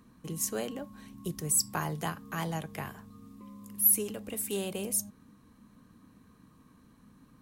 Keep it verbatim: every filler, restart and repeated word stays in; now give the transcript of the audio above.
el suelo y tu espalda alargada. Si lo prefieres,